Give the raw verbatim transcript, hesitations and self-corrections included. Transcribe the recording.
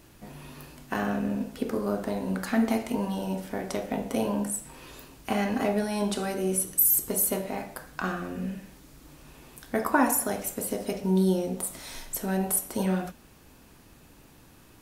um, people who have been contacting me for different things, and I really enjoy these specific um, requests, like specific needs. So it's, you know,